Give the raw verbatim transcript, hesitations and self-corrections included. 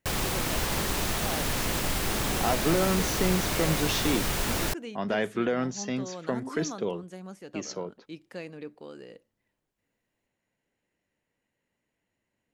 I've learned things from the sheep, and I've learned things from Crystal, he thought. いっかいの旅行で